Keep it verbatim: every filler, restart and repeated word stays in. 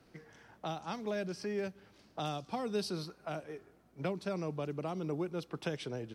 Uh, I'm glad to see you. Uh, part of this is, uh, don't tell nobody, but I'm in the Witness Protection Agency.